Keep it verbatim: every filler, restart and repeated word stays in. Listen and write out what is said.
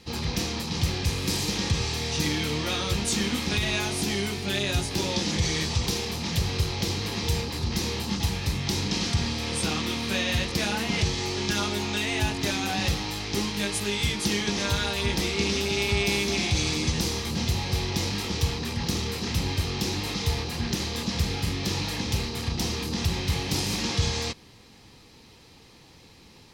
You run too fast, too fast for me. 'Cause I'm a bad guy, and I'm a mad guy who can sleep tonight.